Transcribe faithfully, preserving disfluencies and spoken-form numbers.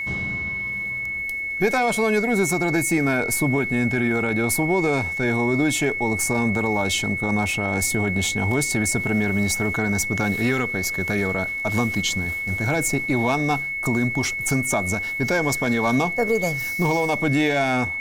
Вітаю вас, шановні друзі, це традиційне суботнє інтерв'ю Радіо Свобода та його ведучий Олександр Лащенко. Наша сьогоднішня гостя, віце-прем'єр-міністр України з питань європейської та євроатлантичної інтеграції Іванна Климпуш-Цинцадзе. Вітаємо вас, пані Іванно. Добрий день. Ну, головна подія